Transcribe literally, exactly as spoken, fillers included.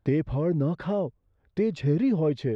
તે ફળ ન ખાઓ. તે ઝેરી હોય છે.